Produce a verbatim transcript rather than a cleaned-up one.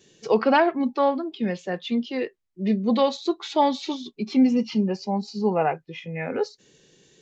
O kadar mutlu oldum ki mesela. Çünkü bir, bu dostluk sonsuz, ikimiz için de sonsuz olarak düşünüyoruz.